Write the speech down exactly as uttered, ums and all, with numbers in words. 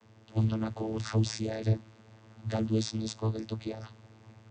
Ondonako ur jauzia ere galdu ezinezko geltokia da.